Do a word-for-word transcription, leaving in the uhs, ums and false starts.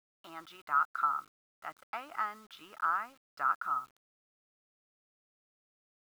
Angie dot com. That's A N G I dot com.